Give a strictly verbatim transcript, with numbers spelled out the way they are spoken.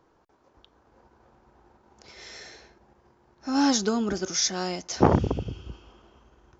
ваш дом разрушает